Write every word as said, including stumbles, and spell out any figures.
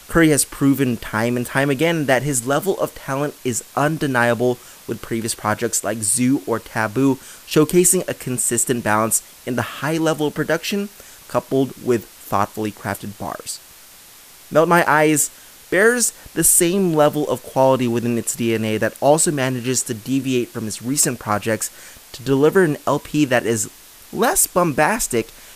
Curry has proven time and time again that his level of talent is undeniable, with previous projects like Zoo or Taboo showcasing a consistent balance in the high level of production coupled with thoughtfully crafted bars. Melt My Eyes bears the same level of quality within its D N A that also manages to deviate from his recent projects to deliver an L P that is less bombastic